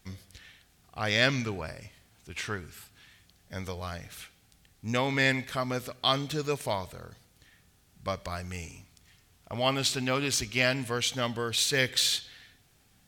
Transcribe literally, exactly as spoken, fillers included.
I am the way, the truth, and the life. No man cometh unto the Father but by me. I want us to notice again verse number six.